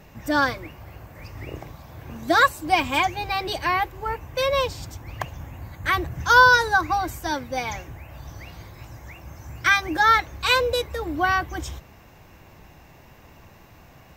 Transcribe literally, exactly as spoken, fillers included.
done. Thus the heaven and the earth were finished, and all the hosts of them. And God ended the work which